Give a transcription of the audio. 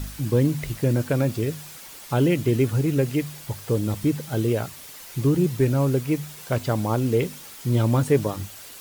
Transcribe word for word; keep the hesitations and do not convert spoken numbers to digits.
ᱵᱟᱹᱧ ᱴᱷᱤᱠᱟᱹᱱ ᱟᱠᱟᱱᱟ ᱡᱮ ᱟᱞᱮ ᱰᱮᱞᱤᱵᱷᱟᱨᱤ ᱞᱟᱹᱜᱤᱫ ᱚᱠᱛᱚ ᱱᱟᱹᱯᱤᱛ ᱟᱞᱮᱭᱟᱜ ᱫᱩᱨᱤᱵ ᱵᱮᱱᱟᱣ ᱞᱟᱹᱜᱤᱫ ᱠᱟᱸᱪᱟ ᱢᱟᱞ ᱞᱮ ᱧᱟᱢᱟ ᱥᱮ ᱵᱟᱝ ᱾